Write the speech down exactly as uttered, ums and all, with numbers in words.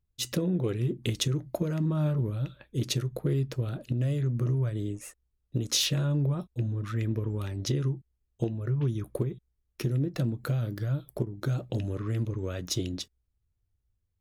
Ekitongore ekirikukora amaarwa ekirikwetwa Nile Breweries nikishangwa omu rurembo rwa Njeru omuri Buikwe kilomita mukaaga kuruga omu rurembo rwa Jinja.